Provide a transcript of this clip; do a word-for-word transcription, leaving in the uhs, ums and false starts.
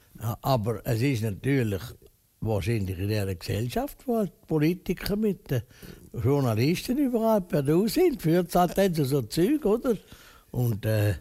Aber es ist natürlich wahrscheinlich in dieser Gesellschaft, wo die Politiker mit den Journalisten überall per Du sind, führt es halt dann zu so Zeug, oder? Und äh,